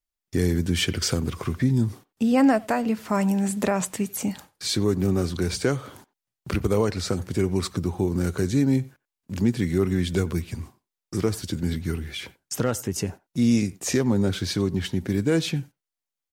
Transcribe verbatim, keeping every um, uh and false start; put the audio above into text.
Я и ведущий Александр Крупинин. И я Наталья Фанина. Здравствуйте. Сегодня у нас в гостях преподаватель Санкт-Петербургской духовной академии Дмитрий Георгиевич Добыкин. Здравствуйте, Дмитрий Георгиевич. Здравствуйте. И темой нашей сегодняшней передачи